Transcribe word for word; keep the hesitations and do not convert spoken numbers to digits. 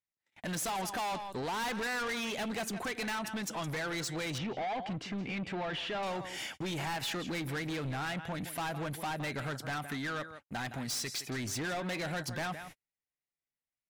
And the song was called Library. And we got some quick announcements on various ways you all can tune into our show. We have shortwave radio nine point five one five megahertz bound for Europe, nine point six three zero megahertz bound